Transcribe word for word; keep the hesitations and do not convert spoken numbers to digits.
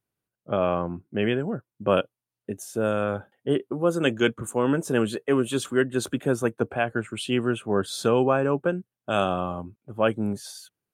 Um, maybe they were, but it's uh, it wasn't a good performance, and it was it was just weird, just because like the Packers receivers were so wide open. Um, the Vikings